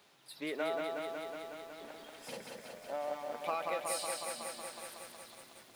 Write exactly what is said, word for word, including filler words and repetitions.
It's Vietnam. Uh, pockets.